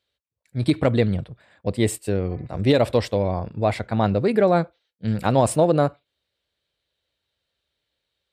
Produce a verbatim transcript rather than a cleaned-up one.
никаких проблем нету. Вот есть там, вера в то, что ваша команда выиграла, оно основано